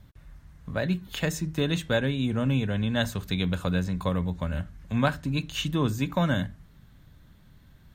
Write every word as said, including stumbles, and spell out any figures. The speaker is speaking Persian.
ولی کسی دلش برای ایران و ایرانی نسوخته که بخواد از این کارو بکنه. اون وقت دیگه کی دزدی کنه؟